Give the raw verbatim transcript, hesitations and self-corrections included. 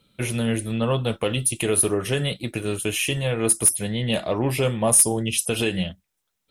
международной политики разоружения и предотвращения распространения оружия массового уничтожения.